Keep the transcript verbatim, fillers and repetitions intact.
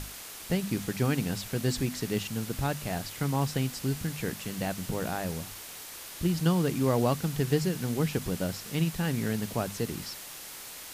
Thank you for joining us for this week's edition of the podcast from All Saints Lutheran Church in Davenport, Iowa. Please know that you are welcome to visit and worship with us anytime you're in the Quad Cities.